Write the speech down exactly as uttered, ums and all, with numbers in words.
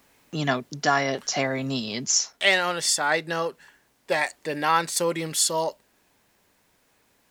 you know, dietary needs. And on a side note, that the non-sodium salt